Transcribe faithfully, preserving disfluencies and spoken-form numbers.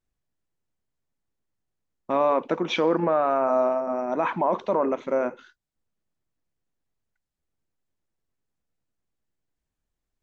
اه، بتاكل شاورما لحمه اكتر ولا فراخ؟